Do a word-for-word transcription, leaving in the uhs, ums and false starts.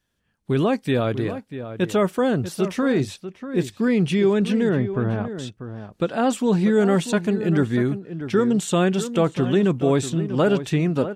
We like the idea. Like the idea. It's our friends, it's the, our trees. friends the trees. It's green geoengineering, it's green perhaps. perhaps. But as we'll hear but in our second interview, second interview, German scientist German Doctor Lena Boysen led a team that